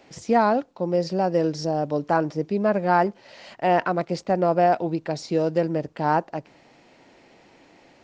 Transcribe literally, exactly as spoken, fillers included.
comercial, com és la dels eh, voltants de Pi i Margall, eh, amb aquesta nova ubicació del mercat aquí